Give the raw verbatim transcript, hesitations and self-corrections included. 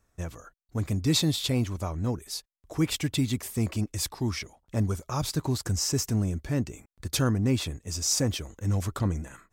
Ever. When conditions change without notice, quick strategic thinking is crucial. And with obstacles consistently impending, determination is essential in overcoming them.